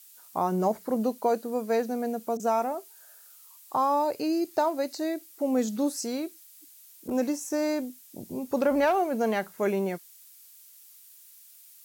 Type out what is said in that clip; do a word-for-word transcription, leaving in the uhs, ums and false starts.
а, нов продукт, който въвеждаме на пазара. А, и там вече помежду си, нали, се подравняваме на някаква линия.